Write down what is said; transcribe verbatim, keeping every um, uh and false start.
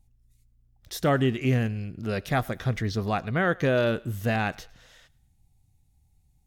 started in the Catholic countries of Latin America that